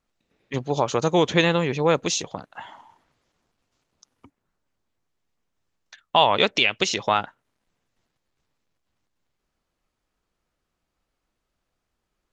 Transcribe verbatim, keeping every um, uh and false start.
也不好说。他给我推荐的东西有些我也不喜欢。哦，要点不喜欢。